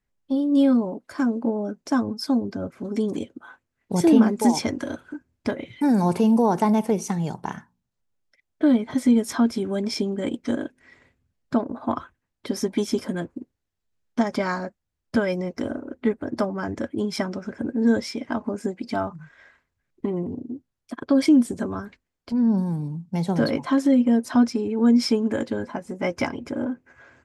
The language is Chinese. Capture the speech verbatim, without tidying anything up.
诶，你有看过葬送的芙莉莲吗？我是蛮之听过，前的，对嗯，我听过，在 Netflix 上有吧？对，它是一个超级温馨的一个动画，就是比起可能大家对那个日本动漫的印象都是可能热血啊，或是比较嗯打斗性质的吗？嗯，没错没对，错。它是一个超级温馨的，就是它是在讲一个